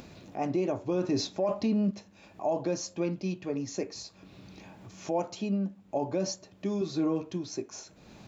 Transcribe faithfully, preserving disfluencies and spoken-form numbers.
and date of birth is fourteenth August twenty twenty-six. fourteenth August two thousand twenty-six.